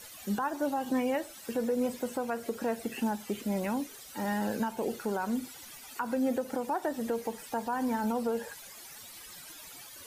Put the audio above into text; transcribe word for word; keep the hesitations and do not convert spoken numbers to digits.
Bardzo ważne jest, żeby nie stosować supresji przy nadciśnieniu, na to uczulam, aby nie doprowadzać do powstawania nowych